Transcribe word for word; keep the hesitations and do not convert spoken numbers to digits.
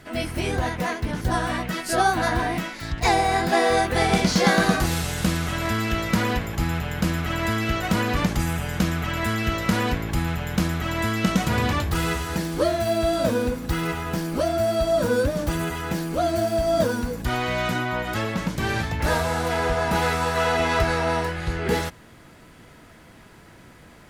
Me feel like I can fly so high. Elevation. Woo, woo, woo. Ah.